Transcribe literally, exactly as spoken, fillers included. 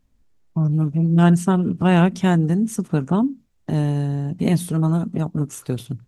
Anladım. Yani sen bayağı kendin sıfırdan eee, bir enstrümanı yapmak istiyorsun.